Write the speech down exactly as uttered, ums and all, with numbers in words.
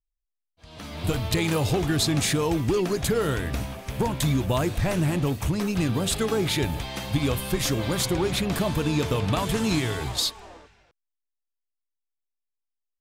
The Dana Holgerson Show will return. Brought to you by Panhandle Cleaning and Restoration, the official restoration company of the Mountaineers.